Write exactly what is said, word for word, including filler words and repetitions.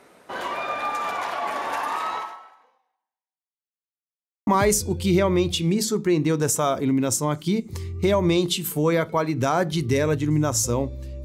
Mas o que realmente me surpreendeu dessa iluminação aqui, realmente foi a qualidade dela de iluminação.